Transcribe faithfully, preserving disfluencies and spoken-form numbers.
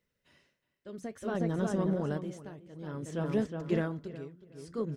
De sex vagnarna som var målade i starka nyanser av rött, grönt och gult, skum